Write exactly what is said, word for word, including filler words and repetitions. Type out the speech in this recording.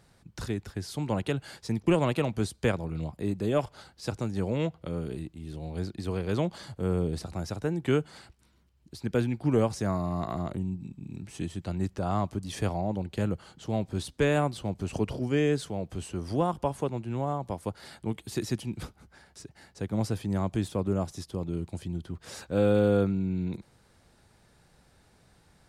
très très sombre, dans laquelle c'est une couleur dans laquelle on peut se perdre, le noir. Et d'ailleurs certains diront, euh, et ils, ont rais- ils auraient raison, euh, certains et certaines, que ce n'est pas une couleur, c'est un, un, une, c'est, c'est un état un peu différent dans lequel soit on peut se perdre, soit on peut se retrouver, soit on peut se voir parfois dans du noir, parfois. Donc c'est, c'est une, c'est, ça commence à finir un peu histoire de l'art, cette histoire de Confine-nous tout. Euh,